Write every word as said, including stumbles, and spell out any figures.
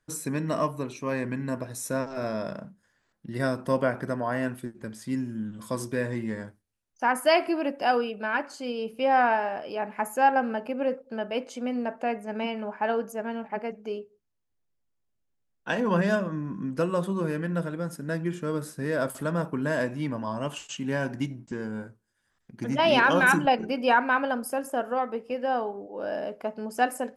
بس منا افضل شويه، منا بحسها ليها طابع كده معين في التمثيل الخاص بيها هي يعني. بس حاساها كبرت قوي، ما عادش فيها يعني. حاساها لما كبرت ما بقتش منا بتاعت زمان وحلاوة زمان والحاجات دي. ايوه، هي م- ده اللي اقصده، هي منا غالبا سنها كبير شويه، بس هي افلامها كلها قديمه، ما اعرفش ليها جديد. آه، جديد لا يا ايه، عم، اه تصدق. عاملة جديد يا عم، عاملة مسلسل رعب كده، وكانت مسلسل